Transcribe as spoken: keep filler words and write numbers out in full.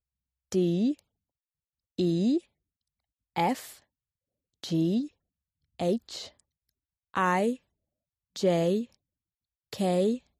D, E, F, G, H, I, J, K,